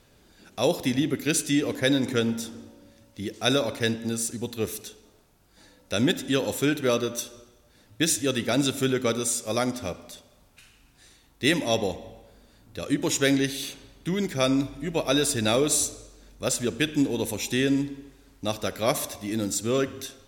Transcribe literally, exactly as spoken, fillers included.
auch die Liebe Christi erkennen könnt, die alle Erkenntnis übertrifft, damit ihr erfüllt werdet, bis ihr die ganze Fülle Gottes erlangt habt. Dem aber, der überschwänglich tun kann über alles hinaus, was wir bitten oder verstehen, nach der Kraft, die in uns wirkt,